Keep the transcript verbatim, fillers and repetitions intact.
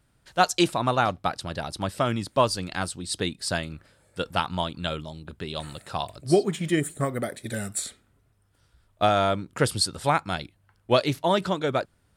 That's if I'm allowed back to my dad's. My phone is buzzing as we speak, saying that that might no longer be on the cards. What would you do if you can't go back to your dad's? Um, Christmas at the flat, mate. Well, if I can't go back